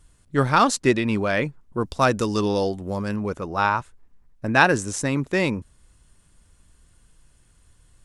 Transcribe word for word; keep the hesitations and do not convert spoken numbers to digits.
"Your house did anyway," replied the little old woman with a laugh, "and that is the same thing."